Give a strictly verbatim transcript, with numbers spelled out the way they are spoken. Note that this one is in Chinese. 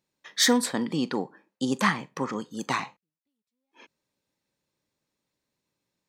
生存力度一代不如一代。